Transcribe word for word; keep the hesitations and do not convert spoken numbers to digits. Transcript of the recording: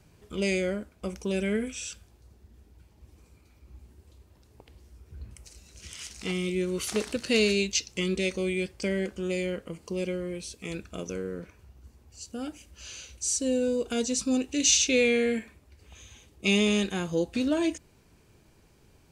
layer of glitters. And you will flip the page, and there go your third layer of glitters and other stuff. So I just wanted to share, and I hope you like.